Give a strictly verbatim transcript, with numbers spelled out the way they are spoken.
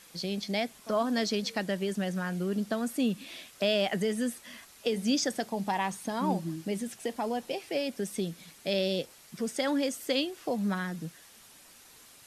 A gente, né, torna a gente cada vez mais maduro. Então, assim, é, às vezes existe essa comparação, uhum. mas isso que você falou é perfeito, assim. É, você é um recém-formado.